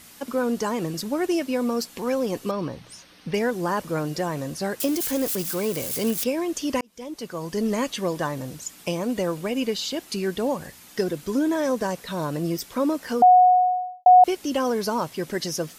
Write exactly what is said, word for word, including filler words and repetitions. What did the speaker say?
Lab-grown diamonds worthy of your most brilliant moments. Their lab-grown diamonds are independently graded and guaranteed identical to natural diamonds, and they're ready to ship to your door. Go to Blue Nile dot com and use promo code fifty dollars off your purchase of